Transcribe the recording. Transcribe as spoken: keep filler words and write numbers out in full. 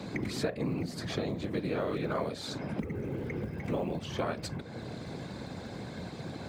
Give you settings to change your video, you know, it's normal shite.